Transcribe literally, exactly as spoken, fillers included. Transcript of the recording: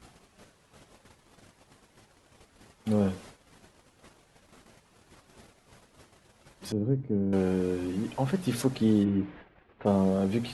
Ouais. C'est vrai que, euh, il- en fait, il faut qu'il, enfin, vu qu'il